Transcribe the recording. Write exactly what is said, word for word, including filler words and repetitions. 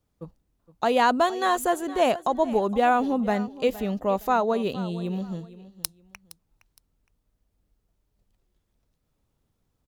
Ɔyɛ aban na asase dɛ ɔbɔbɔ obiara ho ban efi nkurɔfo a wɔyɛ nyiyimu ho.